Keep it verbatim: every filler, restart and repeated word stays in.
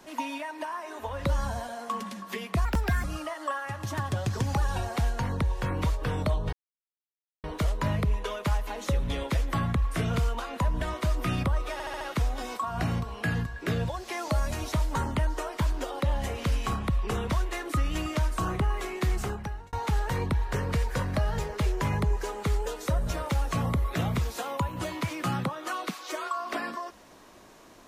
Thì em đã yêu vội vàng vì các anh nên là em cha nợ cứu mang một nụ hôn thơm ngay như đôi vai phải chịu nhiều gánh vác giờ mang thêm đau thương vì bởi kẻ phũ phàng người muốn kêu ai trong màn đêm tối tăm ở đây người muốn tìm gì ở dưới đây để giúp anh từng đêm khắp cánh tình em không dung nước xót cho chồng làm sao anh quên đi và nói ngốc cho em một